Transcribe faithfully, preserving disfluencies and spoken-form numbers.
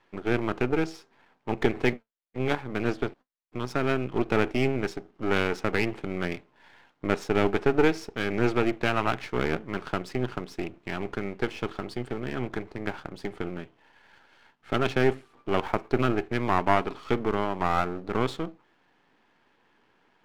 من غير ما تدرس ممكن تنجح بنسبة مثلا قول تلاتين لسبعين في المية، بس لو بتدرس النسبة دي بتعلى معاك شوية من خمسين لخمسين، يعني ممكن تفشل خمسين في المية ممكن تنجح خمسين في المية. فأنا شايف لو حطينا الاتنين مع بعض، الخبرة مع الدراسة،